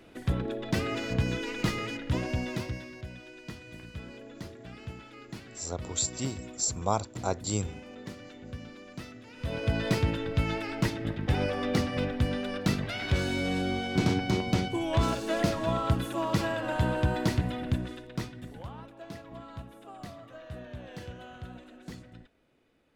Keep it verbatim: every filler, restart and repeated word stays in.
Запусти смарт один.